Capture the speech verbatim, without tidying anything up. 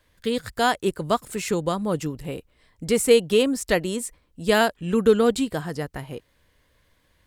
قیق کا ایک وقف شعبہ موجود ہے جسے گیم اسٹڈیز یا لوڈولوجی کہا جاتا ہے۔